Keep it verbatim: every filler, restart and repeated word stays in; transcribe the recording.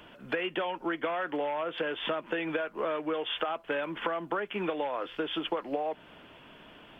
they don't regard laws as something that uh, will stop them from breaking the laws. This is what law